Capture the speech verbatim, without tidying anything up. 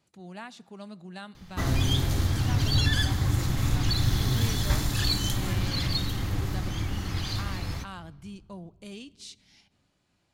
פעולה שכולו מגולם ב... W I R D O H